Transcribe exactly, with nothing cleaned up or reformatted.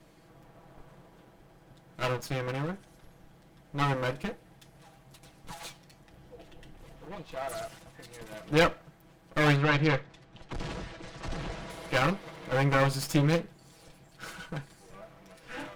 I don't see him anywhere. Another medkit. One shot at. I can hear that. Yep. Oh, he's right here. Got him? I think that was his teammate.